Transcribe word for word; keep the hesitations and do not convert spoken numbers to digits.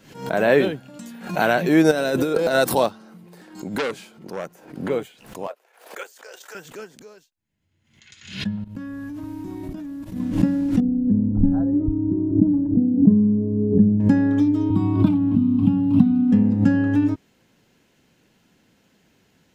À la une, à la une, à la deux, à la trois. Gauche, droite, gauche, droite. Gauche, gauche, gauche, gauche, gauche.